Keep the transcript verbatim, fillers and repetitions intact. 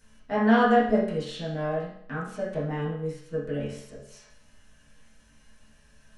Another petitioner, answered the man with the bracelets.